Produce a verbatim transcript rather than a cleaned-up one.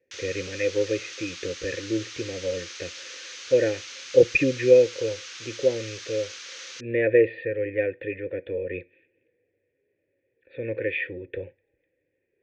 che rimanevo vestito per l'ultima volta. Ora ho più gioco di quanto ne avessero gli altri giocatori. Sono cresciuto.